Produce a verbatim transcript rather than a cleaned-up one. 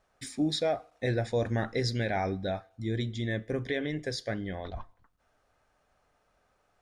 Diffusa è la forma Esmeralda, di origine propriamente spagnola.